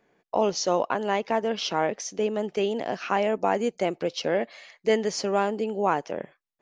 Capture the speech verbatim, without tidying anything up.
Also, unlike other sharks, they maintain a higher body temperature than the surrounding water.